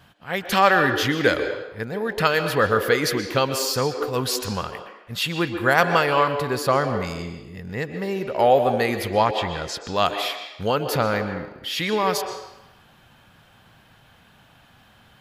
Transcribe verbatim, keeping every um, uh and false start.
I taught her judo, and there were times where her face would come so close to mine, and she would grab my arm to disarm me, and it made all the maids watching us blush. One time, she lost...